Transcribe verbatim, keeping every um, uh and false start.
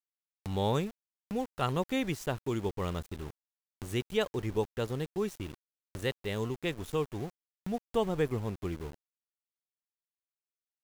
মই মোৰ কাণকেই বিশ্বাস কৰিব পৰা নাছিলো যেতিয়া অধিবক্তাজনে কৈছিল যে তেওঁলোকে গোচৰটো মুক্তভাৱে গ্ৰহণ কৰিব।